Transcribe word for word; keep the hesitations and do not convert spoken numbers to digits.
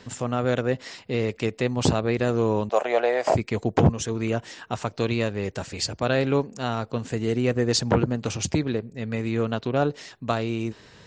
zona verde eh, que temos á beira do, do río Lérez e que ocupou no seu día a factoría de Tafisa. Para elo, a Concellería de Desenvolvemento Sostible e Medio Natural vai